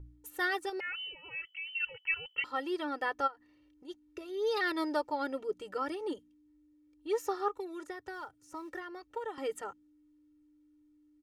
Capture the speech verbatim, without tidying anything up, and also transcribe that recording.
साँझमा हलिरहँदा त निकै आनन्दको अनुभूति गरेँ नि। यो सहरको ऊर्जा त सङ्क्रामक पो रहेछ।